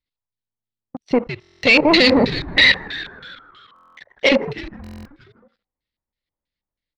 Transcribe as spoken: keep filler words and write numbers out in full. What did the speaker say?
Sí, sí. Es-